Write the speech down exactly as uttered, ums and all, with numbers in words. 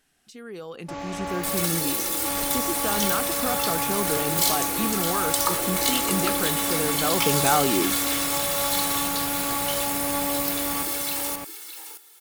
Material into P G thirteen movies. This is done not to corrupt our children, but even worse, with complete indifference to their developing values.